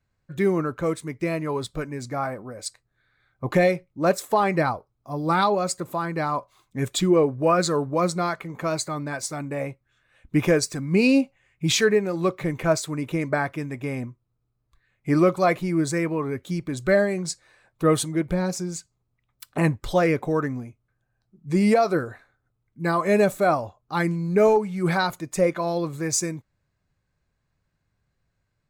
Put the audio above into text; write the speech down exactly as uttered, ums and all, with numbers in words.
doing or Coach McDaniel is putting his guy at risk. Okay, let's find out. Allow us to find out if Tua was or was not concussed on that Sunday, because to me, he sure didn't look concussed when he came back in the game. He looked like he was able to keep his bearings, throw some good passes, and play accordingly. The other, now N F L, I know you have to take all of this in.